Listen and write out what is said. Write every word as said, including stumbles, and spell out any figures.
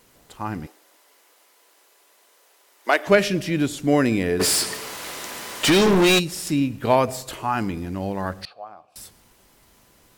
timing. My question to you this morning is, do we see God's timing in all our trials?